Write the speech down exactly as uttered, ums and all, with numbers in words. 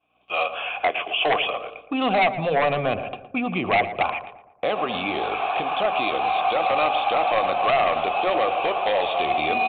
the actual source of it. We'll have more in a minute. We'll be right back. Every year, Kentuckians dump enough stuff on the ground to fill a football stadium